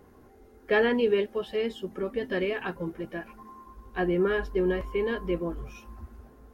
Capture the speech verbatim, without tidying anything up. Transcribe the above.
Cada nivel posee su propia tarea a completar, además de una escena de bonus.